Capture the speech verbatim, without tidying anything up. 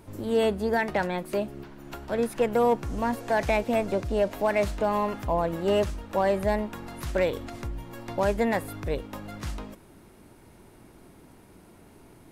ये जिगांटामैक्स है और इसके दो मस्त अटैक है जो कि है फॉरेस्ट स्टॉर्म और ये पॉइजन स्प्रे, पॉइजनस स्प्रे।